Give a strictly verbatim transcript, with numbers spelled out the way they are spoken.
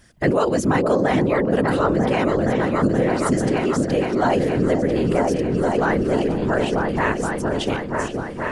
And what was Michael Lanyard but a common gambler among their assistant? He staked life and liberty against a blindly and partially past chance.